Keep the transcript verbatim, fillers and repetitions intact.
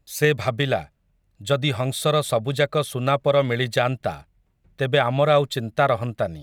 ସେ ଭାବିଲା, ଯଦି ହଂସର ସବୁଯାକ ସୁନାପର ମିଳିଯାଆନ୍ତା, ତେବେ ଆମର ଆଉ ଚିନ୍ତା ରହନ୍ତାନି ।